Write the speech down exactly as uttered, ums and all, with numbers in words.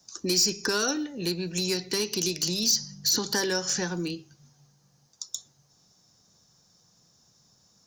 Les écoles, les bibliothèques et l'église sont alors fermées.